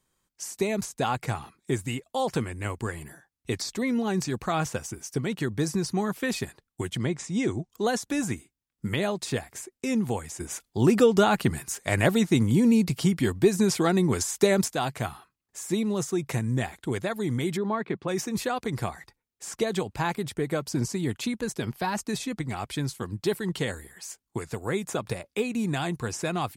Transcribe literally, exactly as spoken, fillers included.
Stamps dot com is the ultimate no-brainer. It streamlines your processes to make your business more efficient, which makes you less busy. Mail checks, invoices, legal documents, and everything you need to keep your business running with Stamps dot com. Seamlessly connect with every major marketplace and shopping cart. Schedule package pickups and see your cheapest and fastest shipping options from different carriers. With rates up to eighty-nine percent off